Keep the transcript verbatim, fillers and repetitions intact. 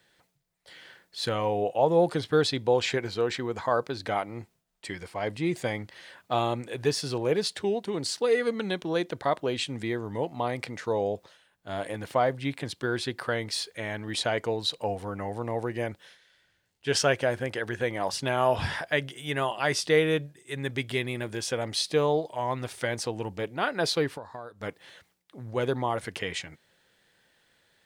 So all the old conspiracy bullshit associated with HAARP has gotten to the five G thing. Um, this is the latest tool to enslave and manipulate the population via remote mind control. Uh, and the five G conspiracy cranks and recycles over and over and over again, just like I think everything else. Now, I, you know, I stated in the beginning of this that I'm still on the fence a little bit, not necessarily for HAARP, but weather modification.